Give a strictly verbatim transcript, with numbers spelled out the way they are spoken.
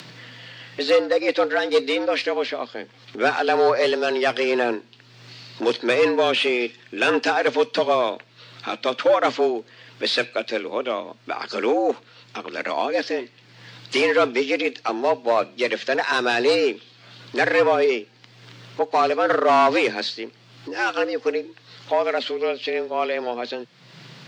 زندگیتون رنگ دین داشته باشه آخه. و علموا علما یقینا، مطمئن باشید. لن تعرفوا التقی حتی تعرفوا بسبقة الهدى بعقلوه، عقل رعایت. دین را بگیرید اما با گرفتن عملی نه روایی. ما غالبا راوی هستیم، نقل میکنیم قال رسول الله چنین قال امام حسن